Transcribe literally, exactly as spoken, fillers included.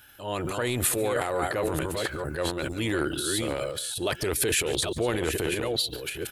on praying for our government, our government leaders, uh, elected officials, appointed officials,